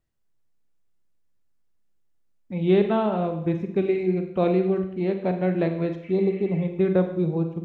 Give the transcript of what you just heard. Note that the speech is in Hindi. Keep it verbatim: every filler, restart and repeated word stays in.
ये ना बेसिकली टॉलीवुड की है, कन्नड़ लैंग्वेज की है, लेकिन हिंदी डब भी हो चुकी